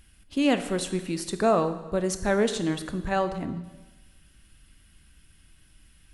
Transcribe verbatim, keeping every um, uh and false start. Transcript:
He at first refused to go, but his parishioners compelled him.